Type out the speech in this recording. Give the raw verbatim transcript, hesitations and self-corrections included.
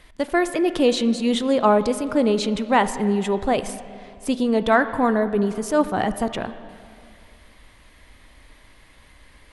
The first indications usually are a disinclination to rest in the usual place, seeking a dark corner beneath a sofa, et cetera.